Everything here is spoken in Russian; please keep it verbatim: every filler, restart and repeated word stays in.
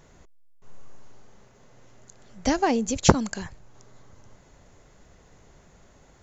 давай девчонка